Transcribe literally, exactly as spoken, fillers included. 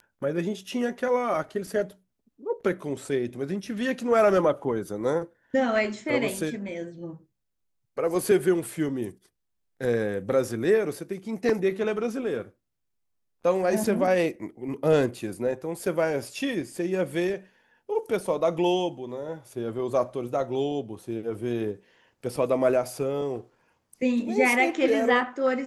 Mas a gente tinha aquela, aquele certo, não preconceito, mas a gente via que não era a mesma coisa, né? Não, é Para diferente você, mesmo. para você ver um filme é, brasileiro, você tem que entender que ele é brasileiro. Então aí você Aham. vai antes, né? Então você vai assistir, você ia ver o pessoal da Globo, né? Você ia ver os atores da Globo, você ia ver o pessoal da Malhação, que Sim, nem já era sempre aqueles eram. atores